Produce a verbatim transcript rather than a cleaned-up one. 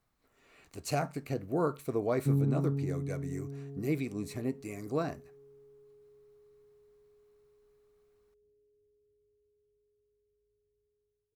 The tactic had worked for the wife of another P O W, Navy Lieutenant Dan Glenn.